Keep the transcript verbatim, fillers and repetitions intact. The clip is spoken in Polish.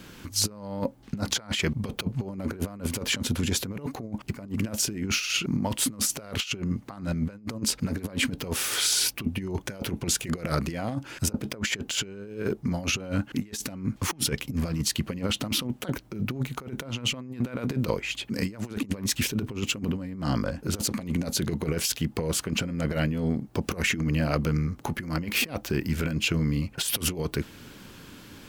co na czasie, bo to było nagrywane w dwa tysiące dwudziestym roku i pan Ignacy już mocno starszym panem będąc, nagrywaliśmy to w studiu Teatru Polskiego Radia, zapytał się, czy może jest tam wózek inwalidzki, ponieważ tam są tak długie korytarze, że on nie da rady dojść. Ja wózek inwalidzki wtedy pożyczyłem od mojej mamy, za co pan Ignacy Gogolewski po skończonym nagraniu poprosił mnie, abym kupił mamie kwiaty i wręczył mi sto złotych.